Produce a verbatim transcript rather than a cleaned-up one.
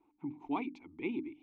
I'm quite a baby.